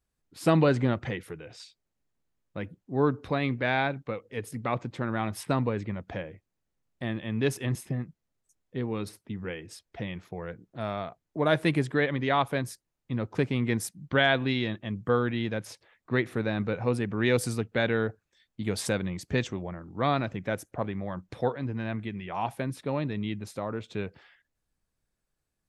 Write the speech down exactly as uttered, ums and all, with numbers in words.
somebody's going to pay for this. Like, we're playing bad, but it's about to turn around and somebody's going to pay. And in this instant, it was the Rays paying for it. Uh, what I think is great, I mean, the offense, you know, clicking against Bradley and, and Birdie, that's great for them. But Jose Barrios has looked better. He goes seven innings pitched with one earned run. I think that's probably more important than them getting the offense going. They need the starters to